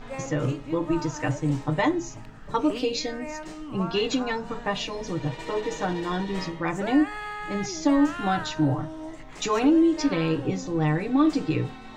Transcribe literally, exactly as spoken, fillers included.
So we'll be discussing events, publications, engaging young professionals with a focus on non-dues revenue, and so much more. Joining me today is Larry Montague,